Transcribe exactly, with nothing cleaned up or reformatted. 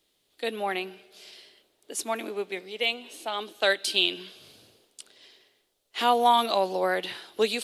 Good morning. This morning we will be reading Psalm thirteen. How long, O Lord, will you